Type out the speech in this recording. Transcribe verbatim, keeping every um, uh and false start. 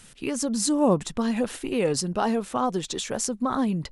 He is absorbed by her fears and by her father's distress of mind.